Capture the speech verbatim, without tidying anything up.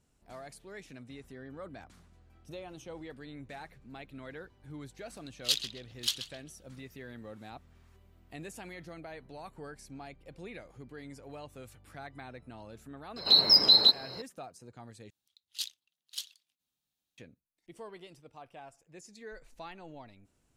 our exploration of the Ethereum roadmap. Today on the show, we are bringing back Mike Noether, who was just on the show to give his defense of the Ethereum roadmap. And this time we are joined by Blockworks' Mike Ippolito, who brings a wealth of pragmatic knowledge from around the country to add his thoughts to the conversation. Before we get into the podcast, this is your final warning.